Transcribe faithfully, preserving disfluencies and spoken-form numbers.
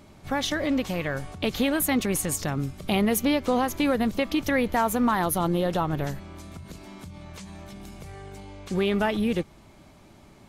pressure indicator, a keyless entry system, and this vehicle has fewer than fifty-three thousand miles on the odometer. We invite you to